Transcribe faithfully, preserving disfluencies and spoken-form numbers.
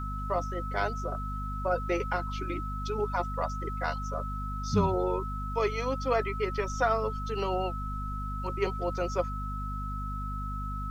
prostate cancer, but they actually do have prostate cancer. So for you to educate yourself, to know the importance of